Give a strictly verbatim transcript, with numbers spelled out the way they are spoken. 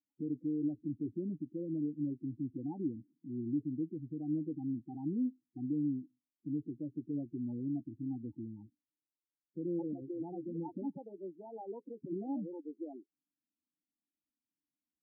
porque las confesiones se quedan en el, en el confesionario y dicen que sinceramente también para mí también en este caso queda como de una persona deseada. Pero claro que la casa social al otro señor social.